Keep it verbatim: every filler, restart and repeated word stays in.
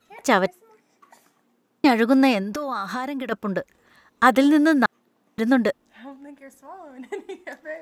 ചവഞ്ഞഴുകുന്ന എന്തോ ആഹാരം കിടപ്പുണ്ട്. അതിൽ നിന്ന് വരുന്നുണ്ട്.